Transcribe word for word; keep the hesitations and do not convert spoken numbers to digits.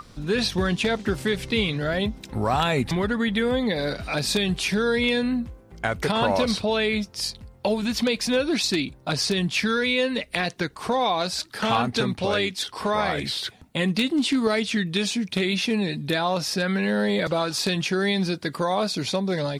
This, we're in chapter fifteen, right? Right. What are we doing? A, a centurion at the contemplates... cross. Oh, this makes another C. A centurion at the cross contemplates, contemplates Christ. Christ. And didn't you write your dissertation at Dallas Seminary about centurions at the cross or something like